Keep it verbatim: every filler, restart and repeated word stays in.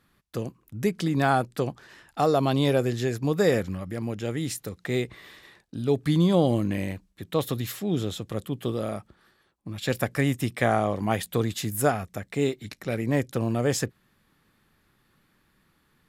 declinato alla maniera del jazz moderno. Abbiamo già visto che l'opinione piuttosto diffusa, soprattutto da una certa critica ormai storicizzata, che il clarinetto non avesse